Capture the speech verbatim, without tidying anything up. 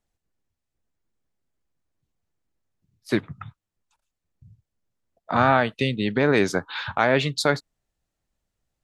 Você- Ah, entendi, beleza. Aí a gente só